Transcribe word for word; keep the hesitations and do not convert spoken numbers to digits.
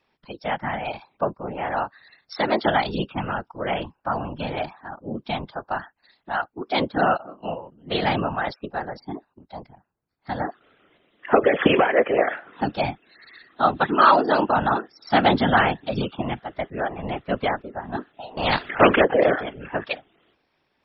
ဖိတ်ကြားထားတဲ့ပုဂ္ဂိုလ်တွေကတော့ဆယ်ဘန်တော်လှန်ရေးခင်မှာကိုယ်တိုင်ပါဝင်ခဲ့တဲ့ဦးတန်းထွဋ်ပါဦးတန်းထွဋ်ဟိုလေးလိုင်းပေါ်မှာရှိပါလားဆရာဦးတန်းထွဋ်ဟယ်လိုဟုတ်ကဲ့ရှိပါတယ်ခင်ဗျာဟုတ်ကဲ့ဟောပထမဆုံးပေါ့နော်ဆယ်ဘန်တော်လှန်ရေးခင်နဲ့ပတ်သက်ပြီးတော့နည်းနည်းပြောပြပေးပါနော်ဟုတ်ကဲ့ဟုတ်ကဲ့